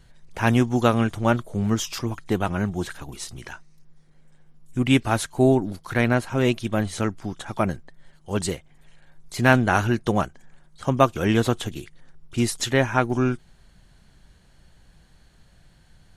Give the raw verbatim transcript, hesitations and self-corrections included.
다뉴브강을 통한 곡물 수출 확대 방안을 모색하고 있습니다. 유리 바스코우 우크라이나 사회기반시설 부차관은 어제 지난 나흘 동안 선박 열여섯 척이 비스트레 하구를